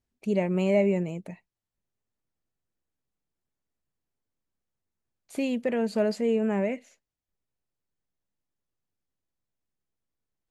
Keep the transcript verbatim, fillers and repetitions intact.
tirarme de avioneta. Sí, pero solo se dio una vez.